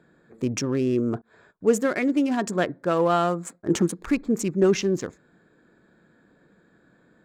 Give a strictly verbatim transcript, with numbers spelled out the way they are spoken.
the dream. Was there anything you had to let go of in terms of preconceived notions or